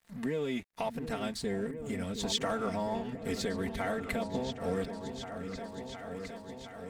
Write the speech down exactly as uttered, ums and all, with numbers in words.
really, oftentimes they're, you know, it's a starter home, it's a retired couple, or it's